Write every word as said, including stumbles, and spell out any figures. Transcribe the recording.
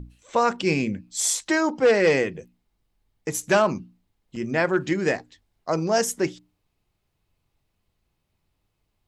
fucking stupid. It's dumb. You never do that unless the